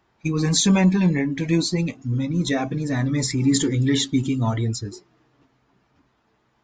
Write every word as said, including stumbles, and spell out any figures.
He was instrumental in introducing many Japanese anime series to English-speaking audiences.